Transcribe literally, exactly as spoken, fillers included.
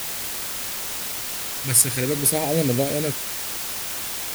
بس خلي بالك بصراحه، انا من رايي انا